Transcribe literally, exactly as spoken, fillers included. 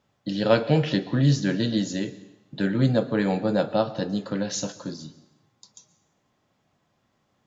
Il y raconte les coulisses de l'Élysée, de Louis-Napoléon Bonaparte à Nicolas Sarkozy.